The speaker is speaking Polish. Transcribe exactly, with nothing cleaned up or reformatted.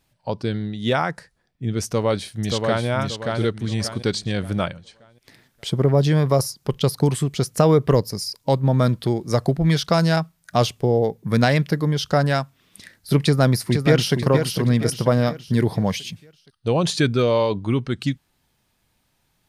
o tym, jak inwestować w mieszkania, mieszkania które później mieszkania, skutecznie mieszkania. wynająć. Przeprowadzimy Was podczas kursu przez cały proces, od momentu zakupu mieszkania, aż po wynajem tego mieszkania. Zróbcie z nami swój Zróbcie pierwszy nami krok w stronę inwestowania w nieruchomości. Dołączcie do grupy kilku